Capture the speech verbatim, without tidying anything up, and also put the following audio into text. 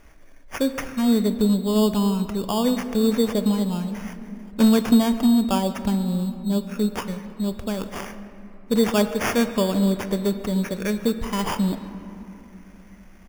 So tired of being whirled on through all these phases of my life, in which nothing abides by me, no creature, no place. It is like the circle in which the victims of earthly passion